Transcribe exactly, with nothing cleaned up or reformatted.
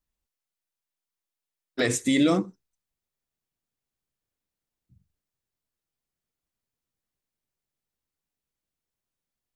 El estilo.